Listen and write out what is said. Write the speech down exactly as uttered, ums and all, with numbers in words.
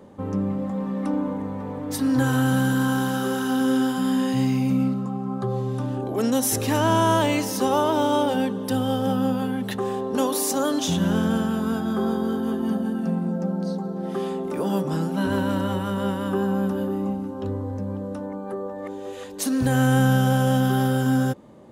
Tonight, when the skies are dark, no sunshine, you're my light. Tonight